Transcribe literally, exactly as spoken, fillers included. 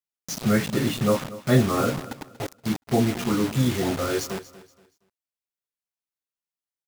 Jetzt möchte ich noch einmal auf die Komitologie hinweisen.